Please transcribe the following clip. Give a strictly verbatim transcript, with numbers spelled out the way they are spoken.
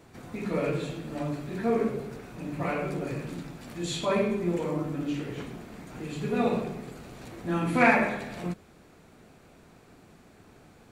because North Dakota, in private land, despite what the Obama administration is developing. Now, in fact,